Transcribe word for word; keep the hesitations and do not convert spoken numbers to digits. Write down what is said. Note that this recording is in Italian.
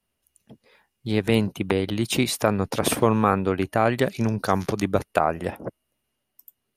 Gli eventi bellici stanno trasformando l'Italia in un campo di battaglia.